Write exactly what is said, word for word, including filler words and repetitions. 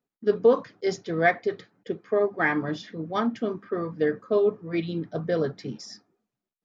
The book is directed to programmers who want to improve their code reading abilities.